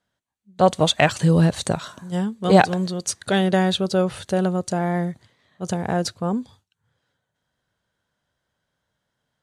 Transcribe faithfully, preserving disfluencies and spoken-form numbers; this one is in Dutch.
Dat was echt heel heftig. Ja, want, ja. want wat kan je daar eens wat over vertellen wat daar, wat daar uitkwam?